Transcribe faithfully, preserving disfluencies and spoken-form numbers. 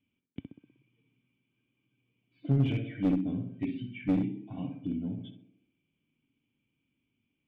Saint-Jacques-les-Pins est situé à de Nantes.